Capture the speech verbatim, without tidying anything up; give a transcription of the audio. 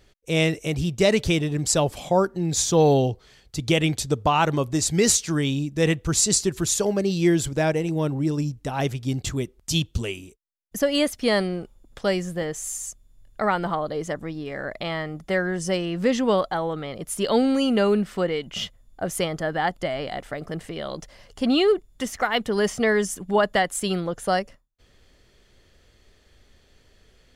And, and he dedicated himself heart and soul to getting to the bottom of this mystery that had persisted for so many years without anyone really diving into it deeply. So E S P N plays this around the holidays every year, and there's a visual element. It's the only known footage of Santa that day at Franklin Field. Can you describe to listeners what that scene looks like?